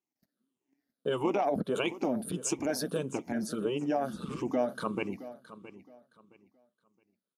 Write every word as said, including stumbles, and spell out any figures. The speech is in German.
Er wurde auch Direktor und Vizepräsident der Pennsylvania Sugar Company.